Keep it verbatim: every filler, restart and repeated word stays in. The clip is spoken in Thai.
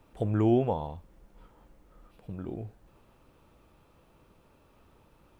ผมรู้หมอผมรู้